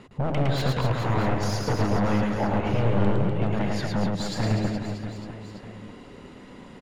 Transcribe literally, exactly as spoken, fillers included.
Would you sacrifice the life of a hero in face of sin?